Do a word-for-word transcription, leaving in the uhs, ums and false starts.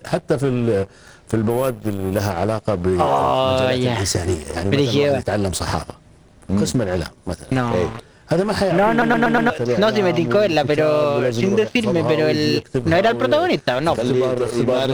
حتى في في المواد اللي لها علاقه بالمجالات الانسانيه، يعني مثلا يتعلم صحافه قسم الاعلام مثلا. No. هذا ما حيعمل. No, no, no, no, no, no, no se me dijo ella, pero sin decirme, pero él no era el protagonista, ¿o no?